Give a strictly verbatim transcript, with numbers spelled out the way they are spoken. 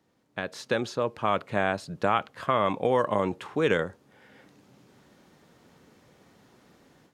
at stem cell podcast dot com or on Twitter